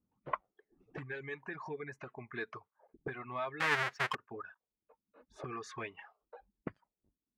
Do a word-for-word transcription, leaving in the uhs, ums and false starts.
Finalmente el joven está completo, pero no habla o no se incorpora, solo sueña.